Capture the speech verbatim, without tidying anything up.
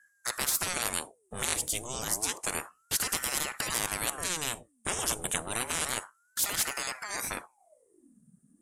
Опустили мягкий голос диктора. Что-то говорят про обвинение, а может быть увольнение. Все, что было плохо.